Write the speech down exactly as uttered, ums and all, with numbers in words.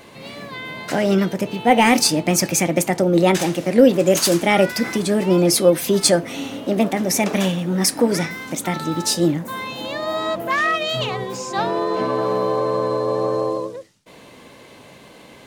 Poi non poté più pagarci e penso che sarebbe stato umiliante anche per lui vederci entrare tutti i giorni nel suo ufficio inventando sempre una scusa per stargli vicino.